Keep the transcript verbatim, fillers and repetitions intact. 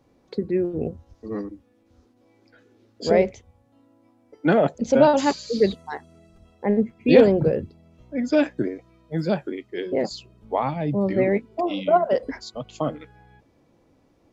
to do. Mm-hmm. So, right? No. It's about having a good time and feeling yeah, good. Exactly. Exactly. Because yeah. why well, do it? It? It's not fun.